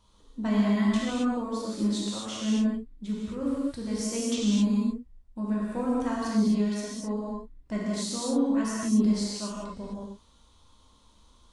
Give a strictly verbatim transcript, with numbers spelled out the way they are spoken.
By a natural course of instruction, you prove to the sage men, over four thousand years ago, that the soul was indestructible.